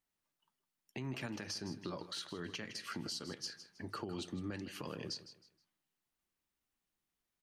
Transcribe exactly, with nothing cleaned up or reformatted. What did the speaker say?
Incandescent blocks were ejected from the summit and caused many fires.